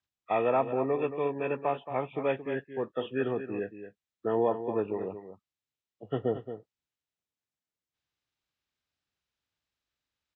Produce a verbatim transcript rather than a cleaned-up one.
अगर आप बोलोगे तो मेरे पास हर सुबह की एक फो- तस्वीर होती है, मैं वो आपको भेजूंगा।